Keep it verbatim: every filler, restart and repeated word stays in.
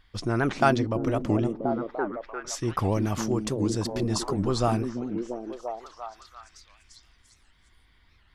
Sina namhlanje kubaphulaphuli sikhona futhi ukuze siphinde sikhumbuzane